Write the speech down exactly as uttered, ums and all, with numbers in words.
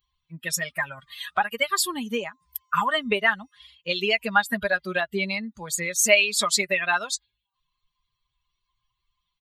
que es el calor. Para que te hagas una idea, ahora en verano, el día que más temperatura tienen pues es seis o siete grados